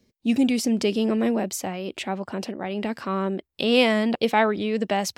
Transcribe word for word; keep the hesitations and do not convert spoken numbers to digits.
you can do some digging on my website, travel content writing dot com. And if I were you, the best